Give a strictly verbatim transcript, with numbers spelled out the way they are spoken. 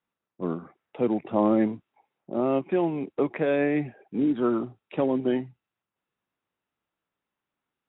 or total time. Uh, feeling okay. Knees are killing me.